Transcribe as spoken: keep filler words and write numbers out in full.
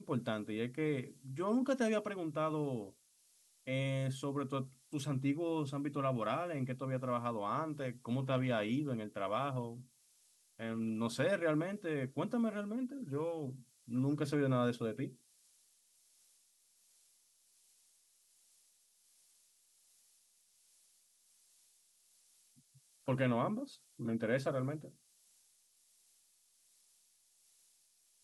importante y es que yo nunca te había preguntado eh, sobre tu- tus antiguos ámbitos laborales, en qué tú habías trabajado antes, cómo te había ido en el trabajo. Eh, no sé, realmente, cuéntame realmente. Yo nunca he sabido nada de eso de ti. ¿Por qué no ambas? Me interesa realmente.